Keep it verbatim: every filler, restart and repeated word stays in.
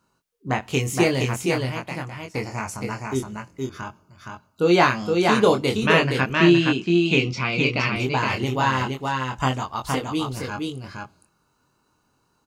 แบบเคนเซียนเลยครับที่จะให้แต่งให้เศรษฐศาสตร์สำนักสำนักครับนะครับตัวอย่างตัวอย่างที่โดดเด่นมากนะครับที่เคนใช้ในการอธิบายเรียกว่าเรียกว่า paradox of saving นะครับ